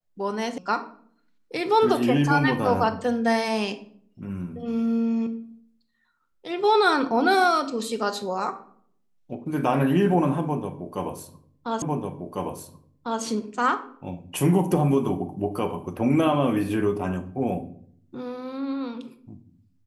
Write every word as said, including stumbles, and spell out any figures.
뭐 내실까? 일본도 괜찮을 것 일본보다, 같은데, 음. 음, 일본은 어느 도시가 좋아? 어, 근데 나는 일본은 한 번도 못 가봤어. 아, 한 번도 못 가봤어. 아, 진짜? 어, 중국도 한 번도 못, 못 가봤고, 동남아 위주로 다녔고, 음,